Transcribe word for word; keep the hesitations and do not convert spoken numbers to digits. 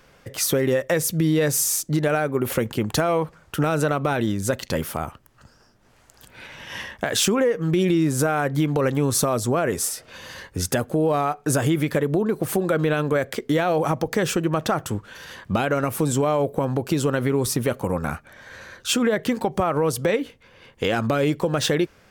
Kiswahili ya S B S, jina langu ni Frank Mtao. Tunaanza na habari za kitaifa. Shule mbili za jimbo la New South Wales zitakuwa za hivi karibuni kufunga milango ya yao hapo kesho Jumatatu baada ya wanafunzi wao kuambukizwa na virusi vya corona. Shule ya Kinkopa Rose Bay e ambayo iko mashariki